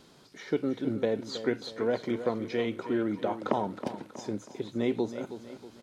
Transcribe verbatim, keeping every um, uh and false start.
shouldn't embed scripts directly from jQuery dot com, since it enables that.